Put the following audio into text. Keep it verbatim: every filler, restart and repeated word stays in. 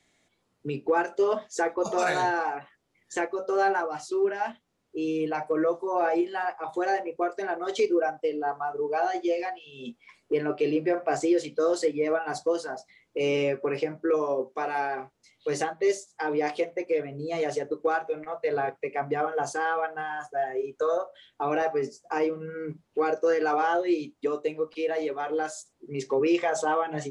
mi cuarto, saco toda, la, saco toda la basura y la coloco ahí la, afuera de mi cuarto en la noche, y durante la madrugada llegan y, y en lo que limpian pasillos y todo se llevan las cosas. Eh, por ejemplo, para, pues antes había gente que venía y hacía tu cuarto, ¿no? Te, la, te cambiaban las sábanas y todo. Ahora pues hay un cuarto de lavado y yo tengo que ir a llevar las, mis cobijas, sábanas y